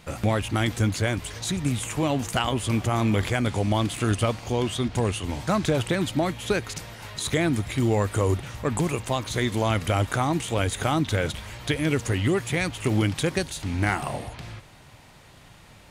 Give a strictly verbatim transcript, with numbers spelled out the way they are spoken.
March ninth and tenth. See these twelve thousand pound mechanical monsters up close and personal. Contest ends March sixth. Scan the Q R code or go to fox eight live dot com slash contest to enter for your chance to win tickets now.